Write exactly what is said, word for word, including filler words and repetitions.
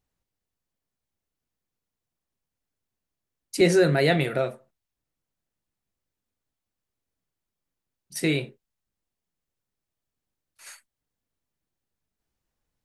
Sí, eso es en Miami, ¿verdad? Sí.